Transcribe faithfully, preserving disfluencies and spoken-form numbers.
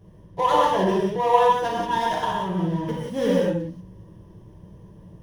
Or like a leaf blower of some kind, I don't know. It's good.